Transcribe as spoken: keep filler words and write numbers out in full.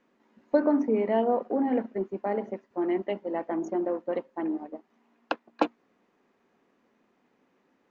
Fue considerado uno de los principales exponentes de la canción de autor española.